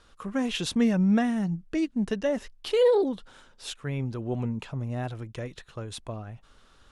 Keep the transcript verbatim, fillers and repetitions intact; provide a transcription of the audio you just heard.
"Gracious me, a man beaten to death, killed!" screamed a woman coming out of a gate close by.